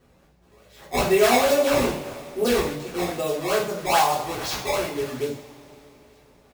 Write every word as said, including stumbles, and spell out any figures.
And the only way lived in the Word of God explained in the